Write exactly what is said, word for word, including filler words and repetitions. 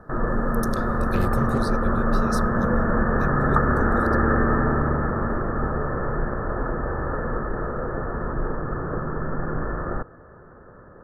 Elle est composée de deux pièces minimum, elle peut en comporter.